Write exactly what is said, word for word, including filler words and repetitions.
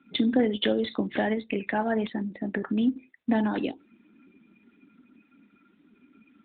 Junta dels joves confrares del Cava de Sant Sadurní d'Anoia.